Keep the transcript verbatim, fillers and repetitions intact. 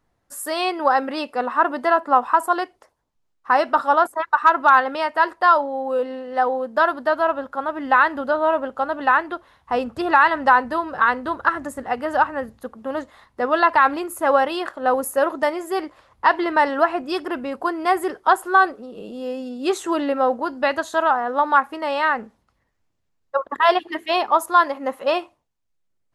الصين وامريكا، الحرب ديت لو حصلت هيبقى خلاص، هيبقى حرب عالمية تالتة. ولو الضرب ده ضرب القنابل اللي عنده وده ضرب القنابل اللي عنده، هينتهي العالم ده. عندهم عندهم احدث الاجهزة واحدث التكنولوجيا. ده بيقول لك عاملين صواريخ، لو الصاروخ ده نزل قبل ما الواحد يجري بيكون نازل اصلا ي- ي- يشوي اللي موجود، بعيد الشر اللهم عافينا يعني. انت متخيل احنا في ايه اصلا؟ احنا في ايه؟